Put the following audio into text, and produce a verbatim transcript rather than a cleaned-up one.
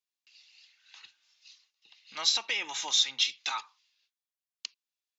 Non sapevo fosse in città.